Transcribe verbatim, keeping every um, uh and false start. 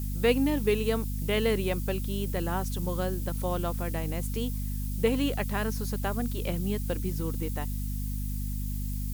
Wegener William डेलेरियम्पल की the last Mughal the fall of a dynasty, Delhi अठारह सौ सत्तावन की अहमियत पर भी जोर देता है।